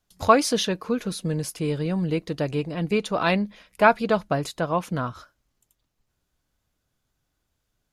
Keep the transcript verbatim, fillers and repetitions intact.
Das preußische Kultusministerium legte dagegen ein Veto ein, gab jedoch bald darauf nach.